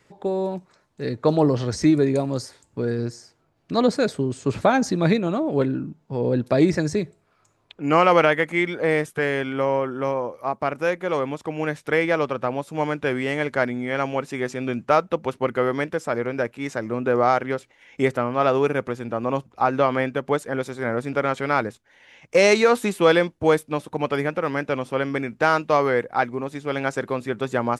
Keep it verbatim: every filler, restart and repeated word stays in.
poco, eh, cómo los recibe, digamos, pues, no lo sé, sus, sus fans, imagino, ¿no? O el, o el país en sí. No, la verdad que aquí, este, lo, lo, aparte de que lo vemos como una estrella, lo tratamos sumamente bien, el cariño y el amor sigue siendo intacto, pues porque obviamente salieron de aquí, salieron de barrios y están dando a la dura y representándonos arduamente, pues, en los escenarios internacionales. Ellos sí suelen, pues, no, como te dije anteriormente, no suelen venir tanto a ver, algunos sí suelen hacer conciertos ya más